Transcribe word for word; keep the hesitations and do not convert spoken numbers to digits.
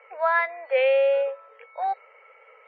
One day. Oh.